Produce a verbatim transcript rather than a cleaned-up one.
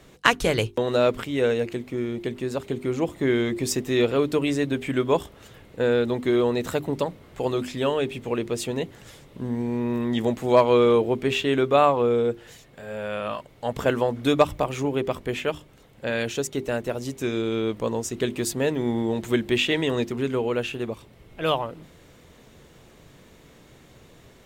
à Calais. On a appris euh, il y a quelques, quelques heures, quelques jours que, que c'était réautorisé depuis le bord. Euh, donc euh, on est très contents pour nos clients et puis pour les passionnés. Mmh, ils vont pouvoir euh, repêcher le bar euh, euh, en prélevant deux bars par jour et par pêcheur. Euh, chose qui était interdite euh, pendant ces quelques semaines où on pouvait le pêcher mais on était obligé de le relâcher les bars. Alors,